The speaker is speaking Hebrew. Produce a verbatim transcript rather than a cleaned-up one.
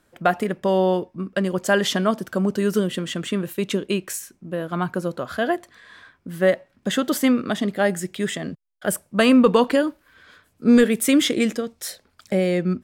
באתי לפה, אני רוצה לשנות את כמות היוזרים שמשמשים בפיצ'ר X ברמה כזאת או אחרת, ופשוט עושים מה שנקרא execution. אז באים בבוקר, מריצים שאילתות,